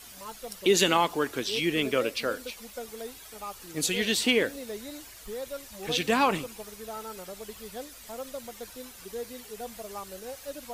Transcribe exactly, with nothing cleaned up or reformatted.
isn't awkward because you didn't go to church. And so you're just here because you're doubting.